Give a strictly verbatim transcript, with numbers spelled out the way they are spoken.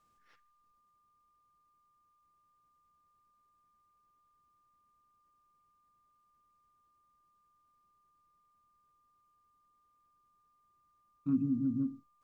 Mm, mm, mm, mm.